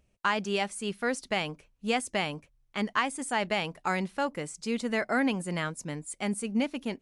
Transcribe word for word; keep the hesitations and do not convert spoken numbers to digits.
I D F C First Bank, Yes Bank, and I C I C I Bank are in focus due to their earnings announcements and significant